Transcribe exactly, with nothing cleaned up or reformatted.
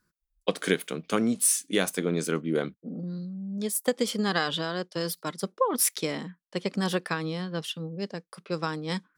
odkrywczą. To nic, ja z tego nie zrobiłem. Niestety się narażę, ale to jest bardzo polskie. Tak jak narzekanie, zawsze mówię, tak kopiowanie.